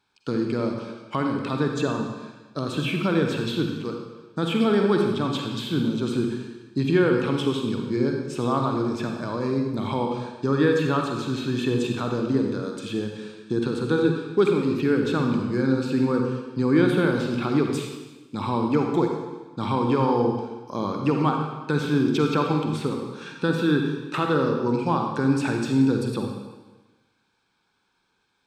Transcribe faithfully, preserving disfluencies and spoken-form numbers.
的一个 partner， 他在讲呃是区块链城市理论。那区块链为什么叫城市呢？就是 Ethereum 他们说是纽约 ，Solana 有点像 L A， 然后有一些其他城市是一些其他的链的这些这些特色。但是为什么 Ethereum 像纽约呢？是因为纽约虽然是它又挤，然后又贵，然后又呃又慢，但是就交通堵塞，但是它的文化跟财经的这种